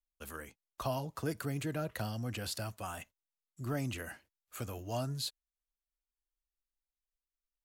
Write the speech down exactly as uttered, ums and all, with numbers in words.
delivery. Call, click Grainger dot com, or just stop by. Grainger, for the ones